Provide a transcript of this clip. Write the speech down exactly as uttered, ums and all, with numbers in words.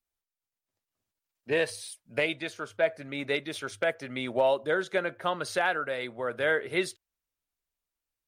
this, they disrespected me, they disrespected me. Well, there's going to come a Saturday where there his